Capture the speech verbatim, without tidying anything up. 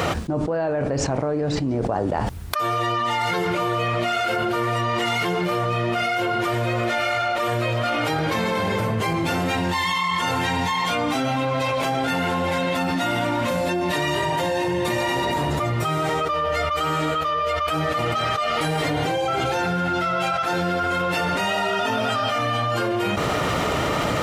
No puede haber desarrollo sin igualdad.